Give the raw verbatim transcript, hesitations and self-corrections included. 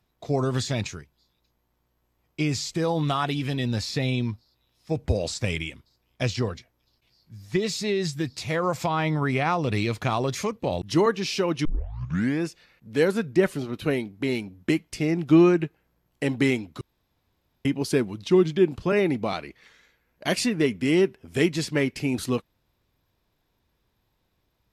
quarter of a century, is still not even in the same football stadium as Georgia. This is the terrifying reality of college football. Georgia showed you is there's a difference between being Big Ten good and being good. People said, well, Georgia didn't play anybody. Actually, they did. They just made teams look